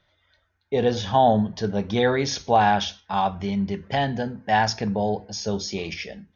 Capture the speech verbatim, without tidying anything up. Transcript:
It is home to the Gary Splash of the Independent Basketball Association.